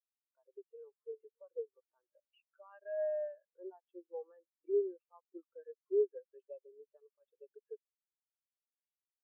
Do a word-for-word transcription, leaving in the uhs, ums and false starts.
care dețin o funcție foarte importantă și care, în acest moment, prin faptul că refuză să-și dea demisia, nu face decât să